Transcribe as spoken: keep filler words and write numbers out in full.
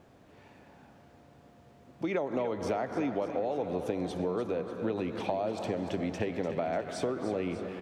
We don't know exactly what all of the things were that really caused him to be taken aback. Certainly,